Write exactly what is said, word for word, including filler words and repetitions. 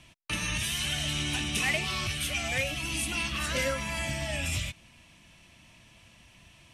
Ready? Three, two,